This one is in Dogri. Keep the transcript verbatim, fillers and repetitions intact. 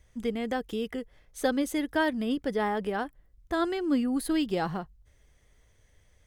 दिनै दा केक समें सिर घर नेईं पजाया गेआ तां में मायूस होई गेआ हा।